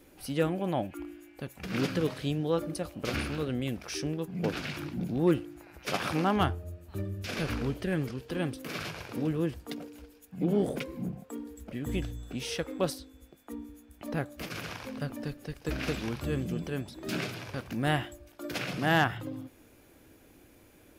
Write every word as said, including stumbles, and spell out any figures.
обсидиан ғой мынау. Так, өтіп қиын болатын сияқты, бірақ сонда да менің күшім көп қой. Өл, жақындама. Так, өлтіреміз, өлтіреміз. Өл, өл. Ух, деукел, еш шақпас. Так, так, так, так, так, так, өлтіреміз, өлтіреміз. Так, мә, мә.